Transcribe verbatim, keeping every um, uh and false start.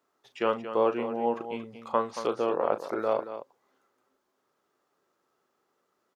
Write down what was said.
John Barrymore in Counselor at Law.